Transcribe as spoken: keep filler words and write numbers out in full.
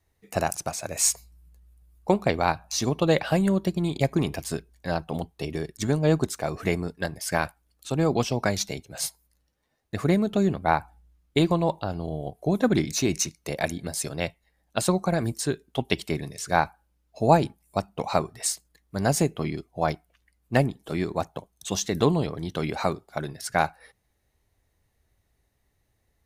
多田翼です。今回は仕事で汎用的に役に立つなと思っている自分がよく使うフレームなんですが、それをご紹介していきます。でフレームというのが、英語のあの ゴーダブリューワンエイチ ってありますよね。あそこからみっつ取ってきているんですが、Why, What, How です。まあ、なぜという Why、何という What、そしてどのようにという How があるんですが、